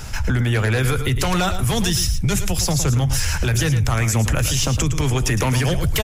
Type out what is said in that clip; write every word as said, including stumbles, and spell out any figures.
Le meilleur élève étant la Vendée, neuf pour cent seulement. La Vienne, par exemple, affiche un taux de pauvreté d'environ